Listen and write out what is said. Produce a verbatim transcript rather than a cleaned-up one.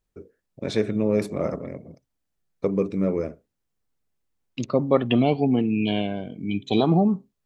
انا شايف ان هو يسمع، كبر دماغه يعني. يكبر دماغه من آه، من كلامهم.